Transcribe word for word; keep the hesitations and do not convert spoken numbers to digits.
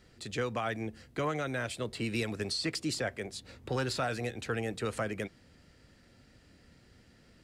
to Joe Biden going on national T V and within sixty seconds politicizing it and turning it into a fight against